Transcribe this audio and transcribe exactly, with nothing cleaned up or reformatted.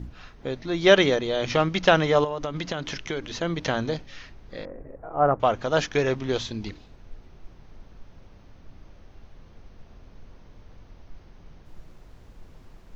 Evet, yarı yarı yani. Şu an bir tane Yalova'dan bir tane Türk gördüysen bir tane de e, Arap arkadaş görebiliyorsun diyeyim.